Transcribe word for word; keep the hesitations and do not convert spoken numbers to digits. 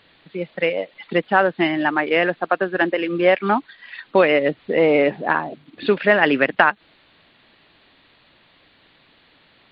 así estre, estrechados en la mayoría de los zapatos durante el invierno, pues eh, sufre la libertad.